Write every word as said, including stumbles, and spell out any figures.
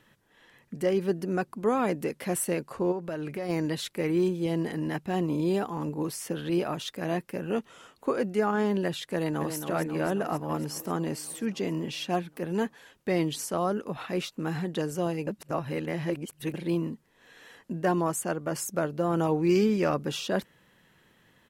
ديفيد مكبرايد کسی کو بلگه لشکری نپانی آنگو سری آشکره کرد که ادعای لشکر استرالیا لافغانستان سوجن شر کرنه پنج سال و هشت ماه جزای داخله هگیرین دما سربست بردانوی یا به شرط